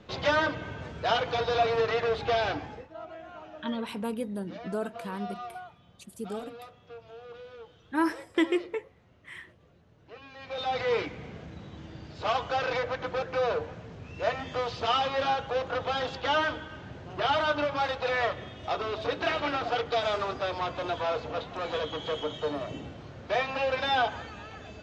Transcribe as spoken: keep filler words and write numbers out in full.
سكام انا بحبها جدا. دارك عندك، شفتي دارك؟ اه ಸಾವುಕಾರರಿಗೆ ಬಿಟ್ಟುಕೊಟ್ಟು ಎಂಟು ಸಾವಿರ ಕೋಟಿ ರೂಪಾಯಿ ಸ್ಕ್ಯಾಮ್ ಯಾರಾದ್ರೂ ಮಾಡಿದ್ರೆ ಅದು ಸಿದ್ದರಾಮಯ್ಯ ಸರ್ಕಾರ ಅನ್ನುವಂತ ಮಾತನ್ನ ಬಹಳ ಸ್ಪಷ್ಟವಾಗಿ ಹೇಳಕ್ಕೆ ಇಚ್ಛೆಪಡ್ತೇನೆ. ಬೆಂಗಳೂರಿನ